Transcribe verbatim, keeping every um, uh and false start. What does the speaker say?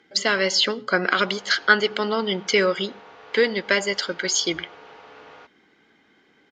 L'observation comme arbitre indépendant d'une théorie peut ne pas être possible.